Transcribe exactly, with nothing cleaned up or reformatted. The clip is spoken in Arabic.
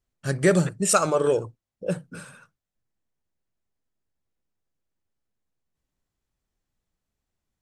هتجيبها تسع مرات.